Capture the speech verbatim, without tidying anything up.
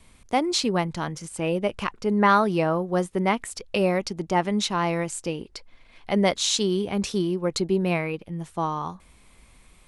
Then she went on to say that Captain Malyoe was the next heir to the Devonshire estate, and that she and he were to be married in the fall.